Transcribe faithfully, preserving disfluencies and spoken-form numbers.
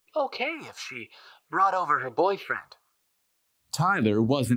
okay if she brought over her boyfriend. Tyler wasn't